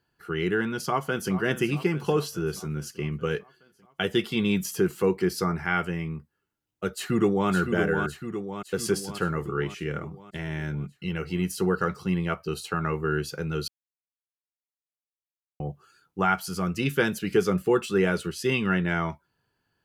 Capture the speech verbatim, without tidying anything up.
creator in this offense. And granted, he came close to this in this game, but I think he needs to focus on having a two to one or better two to one assist to turnover ratio. And, you know, he needs to work on cleaning up those turnovers and those lapses on defense, because unfortunately, as we're seeing right now,